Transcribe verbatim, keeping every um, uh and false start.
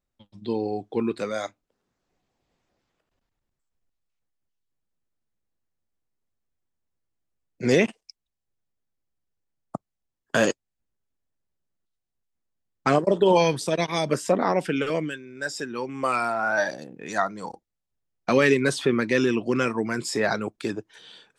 برضه كله تمام. ايه. أي. انا برضو بصراحة، بس انا اعرف اللي هو من الناس اللي هم يعني اوائل الناس في مجال الغنى الرومانسي يعني وكده.